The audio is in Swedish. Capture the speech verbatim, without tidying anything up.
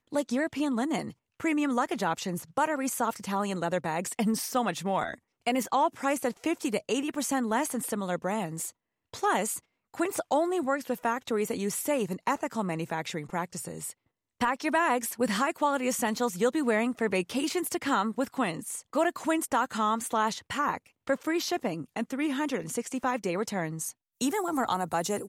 Like European linen, premium luggage options, buttery soft Italian leather bags, and so much more. And is all priced at fifty to eighty percent less than similar brands. Plus, Quince only works with factories that use safe and ethical manufacturing practices. Pack your bags with high-quality essentials you'll be wearing for vacations to come with Quince. Go to quince.com slash pack for free shipping and three sixty-five day returns. Even when we're on a budget,